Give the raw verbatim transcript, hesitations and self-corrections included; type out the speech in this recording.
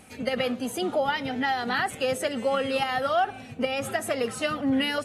de veinticinco años nada más, que es el goleador de esta selección neozelandesa.